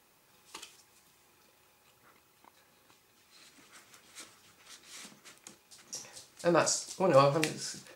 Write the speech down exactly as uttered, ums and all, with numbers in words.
And that's, well no, I mean, it's,